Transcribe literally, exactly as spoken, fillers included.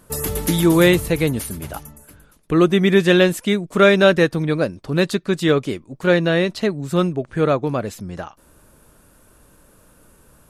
비오에이 세계뉴스입니다. 볼로디미르 젤렌스키 우크라이나 대통령은 도네츠크 지역이 우크라이나의 최우선 목표라고 말했습니다.